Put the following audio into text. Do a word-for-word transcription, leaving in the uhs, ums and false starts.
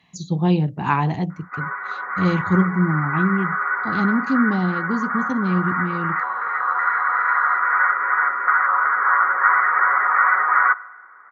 صغير بقى على قدِّك كده، آآ الخروج بمواعيد، آه يعني ممكن ما جوزِك مثلًا ما يقول ما يقول